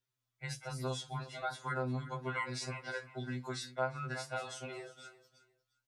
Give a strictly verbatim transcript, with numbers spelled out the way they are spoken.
Estas dos últimas fueron muy populares entre el público hispano de Estados Unidos.